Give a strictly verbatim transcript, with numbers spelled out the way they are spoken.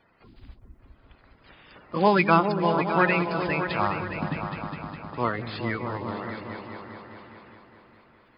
The Holy Gospel according to Saint John. Glory to you, O Lord.